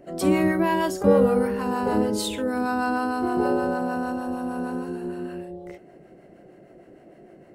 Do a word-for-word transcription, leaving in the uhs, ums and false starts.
a tear as gore had struck.